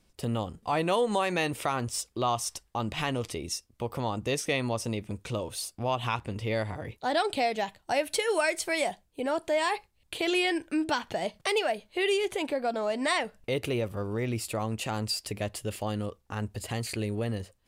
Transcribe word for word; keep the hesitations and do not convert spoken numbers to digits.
to none. I know my men France lost on penalties, but come on, this game wasn't even close. What happened here, Harry? I don't care, Jack. I have two words for you. You know what they are? Kylian Mbappe. Anyway, who do you think are going to win now? Italy have a really strong chance to get to the final and potentially win it.